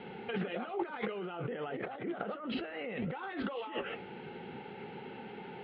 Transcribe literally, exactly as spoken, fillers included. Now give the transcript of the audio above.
No guy goes out there like that. That's what I'm saying. Guys go out.